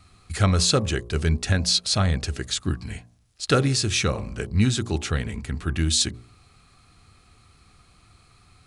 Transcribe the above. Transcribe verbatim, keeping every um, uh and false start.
become a subject of intense scientific scrutiny. Studies have shown that musical training can produce